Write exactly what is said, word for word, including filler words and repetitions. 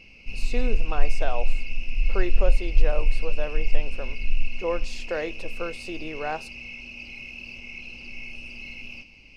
soothe myself pre-pussy jokes with everything from George Strait to First C D Rascal.